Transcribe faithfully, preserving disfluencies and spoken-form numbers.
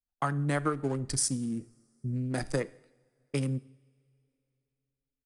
are never going to see Mythic in